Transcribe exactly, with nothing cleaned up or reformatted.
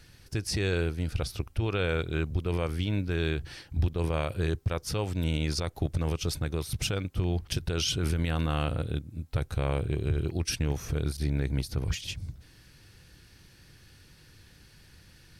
Inwestycje w infrastrukturę, budowa windy, budowa pracowni, zakup nowoczesnego sprzętu, czy też wymiana taka uczniów z innych miejscowości.